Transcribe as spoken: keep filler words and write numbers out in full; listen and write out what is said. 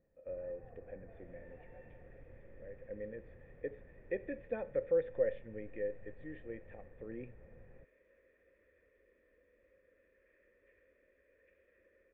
of dependency management, right? I mean, it's it's if it's not the first question we get, it's usually top three.